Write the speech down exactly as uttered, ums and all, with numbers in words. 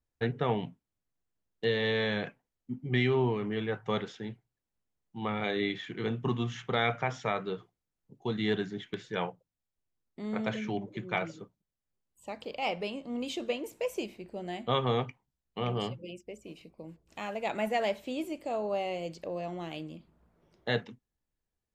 Então, é meio, meio aleatório, assim, mas eu vendo produtos para caçada, colheiras em especial, para cachorro que Hum, caça. saquei. É, bem, um nicho bem específico, né? Aham, Um nicho aham. bem específico. Ah, legal. Mas ela é física ou é, ou é online?